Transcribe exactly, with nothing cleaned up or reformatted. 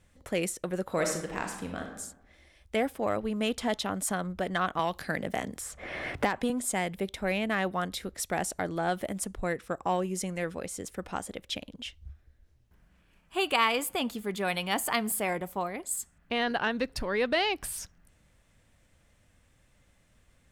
place over the course of the past few months. Therefore, we may touch on some but not all current events. That being said, Victoria and I want to express our love and support for all using their voices for positive change. Hey guys, thank you for joining us. I'm Sarah DeForest. And I'm Victoria Banks.